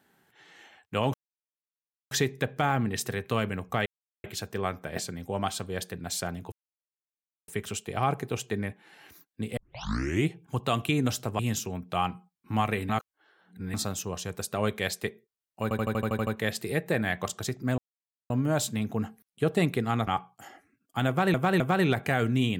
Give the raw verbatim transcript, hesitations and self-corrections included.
No onko sitten pääministeri toiminut kaikissa tilanteissa niin kuin omassa viestinnässään niin kuin fiksusti ja harkitusti, niin, niin ei, mutta on kiinnostavaa mihin suuntaan Marin kansansuosio tästä oikeasti, oikeasti etenee, koska sitten meillä on myös niin kuin jotenkin aina, aina välillä, välillä, välillä käy niin,